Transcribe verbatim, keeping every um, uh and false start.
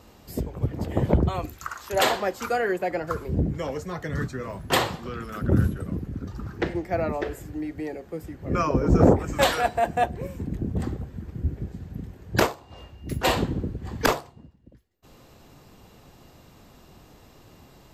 so much. Um, should I put my cheek on it or is that gonna hurt me? No, it's not gonna hurt you at all. It's literally not gonna hurt you at all. You can cut out all this me being a pussy part. No, this is this is good.